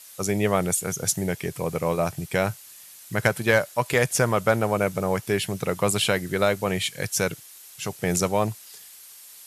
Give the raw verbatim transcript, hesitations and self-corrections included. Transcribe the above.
azért nyilván ezt, ezt, ezt mind a két oldalról látni kell. Meg hát ugye, aki egyszer már benne van ebben, ahogy te is mondtad, a gazdasági világban, és egyszer sok pénze van,